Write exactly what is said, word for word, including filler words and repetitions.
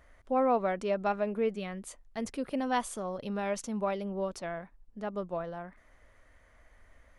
Pour over the above ingredients and cook in a vessel immersed in boiling water, double boiler.